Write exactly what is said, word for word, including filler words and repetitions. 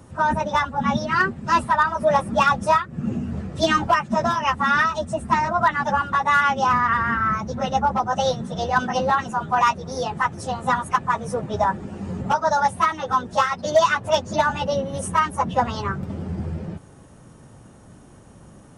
cosa di Campomarino. Noi stavamo sulla spiaggia fino a un quarto d'ora fa e c'è stata proprio una tromba d'aria di quelle proprio potenti, che gli ombrelloni sono volati via, infatti ce ne siamo scappati subito. Proprio dove stanno i gonfiabili, a tre chilometri di distanza più o meno.